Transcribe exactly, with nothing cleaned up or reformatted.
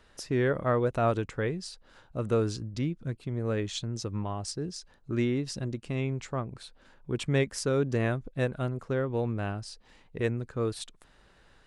here are without a trace of those deep accumulations of mosses, leaves, and decaying trunks, which make so damp and unclearable mass in the coast.